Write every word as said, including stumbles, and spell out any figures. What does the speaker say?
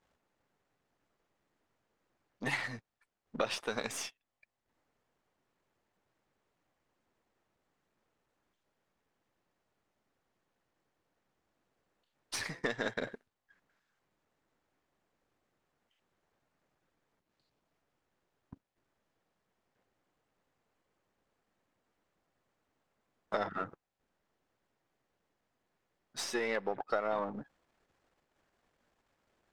Bastante. Aham. Sim, é bom pra caramba, né?